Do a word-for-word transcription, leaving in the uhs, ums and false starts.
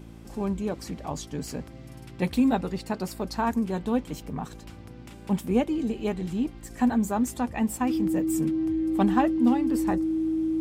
Kohlendioxidausstöße. Der Klimabericht hat das vor Tagen ja deutlich gemacht. Und wer die Erde liebt, kann am Samstag ein Zeichen setzen. Von halb neun bis halb